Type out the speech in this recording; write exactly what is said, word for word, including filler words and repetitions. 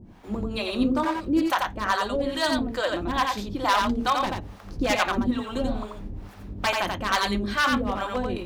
มึงอย่างนี้มึงต้องรีบจัดการแล้วเรื่องมันเกิดมาเมื่ออาทิตย์ที่แล้วมึงต้องแบบเคลียร์กับมันให้รู้เรื่องมึงไปจัดการเลยมึงห้ามยอมนะเว้ย